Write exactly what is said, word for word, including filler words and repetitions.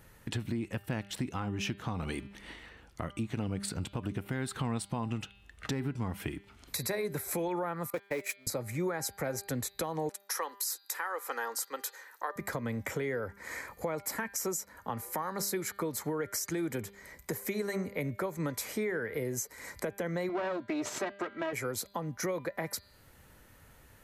negatively affect the Irish economy. Our economics and public affairs correspondent, David Murphy. Today, the full ramifications of U S President Donald Trump's tariff announcement are becoming clear. While taxes on pharmaceuticals were excluded, the feeling in government here is that there may well be separate measures on drug exports.